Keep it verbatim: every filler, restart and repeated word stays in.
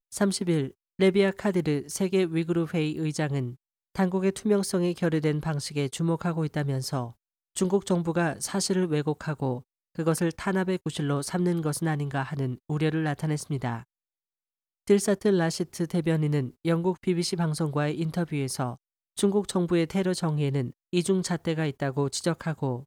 삼십 일 레비아 카디르 세계 위구르 회의 의장은 당국의 투명성이 결여된 방식에 주목하고 있다면서 중국 정부가 사실을 왜곡하고 그것을 탄압의 구실로 삼는 것은 아닌가 하는 우려를 나타냈습니다. 딜사트 라시트 대변인은 영국 비비씨 방송과의 인터뷰에서 중국 정부의 테러 정의에는 이중잣대가 있다고 지적하고